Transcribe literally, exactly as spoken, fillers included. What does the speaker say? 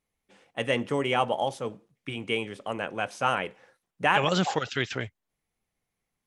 and then Jordi Alba also being dangerous on that left side. That it was a four three three.